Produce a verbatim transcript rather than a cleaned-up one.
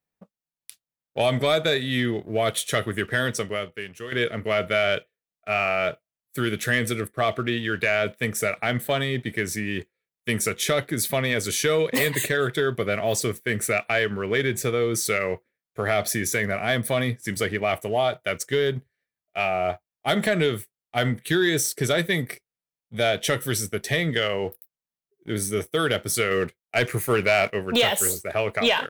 Well, I'm glad that you watched Chuck with your parents. I'm glad they enjoyed it. I'm glad that uh, through the transitive property, your dad thinks that I'm funny because he thinks that Chuck is funny as a show and the character, but then also thinks that I am related to those. So perhaps he's saying that I am funny. Seems like he laughed a lot. That's good. Uh, I'm kind of, I'm curious because I think that Chuck versus the Tango, it was the third episode. I prefer that over yes. Chuck versus the Helicopter. Yeah.